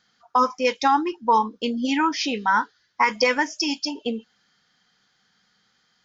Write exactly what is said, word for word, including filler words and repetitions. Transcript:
of the atomic bomb in Hiroshima had devastating implications.